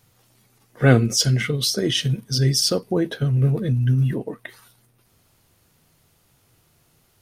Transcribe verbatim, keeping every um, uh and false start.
Grand Central Station is a subway terminal in New York.